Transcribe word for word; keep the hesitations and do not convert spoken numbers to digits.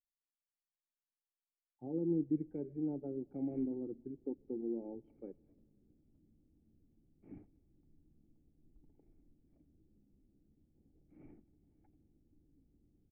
Ал эми бир корзинадагы командалар бир топто боло алышпайт.